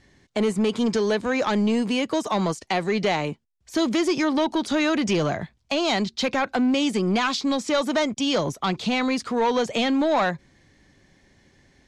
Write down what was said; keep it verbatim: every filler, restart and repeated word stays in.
and is making delivery on new vehicles almost every day. So visit your local Toyota dealer and check out amazing national sales event deals on Camrys, Corollas, and more